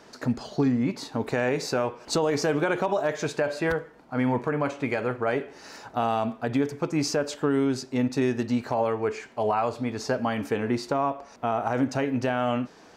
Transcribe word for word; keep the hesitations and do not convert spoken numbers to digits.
complete, okay? So, so like I said, we've got a couple extra steps here. I mean, we're pretty much together, right? Um, I do have to put these set screws into the D-collar, which allows me to set my infinity stop. Uh, I haven't tightened down